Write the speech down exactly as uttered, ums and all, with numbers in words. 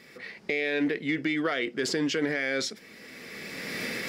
And you'd be right. This engine has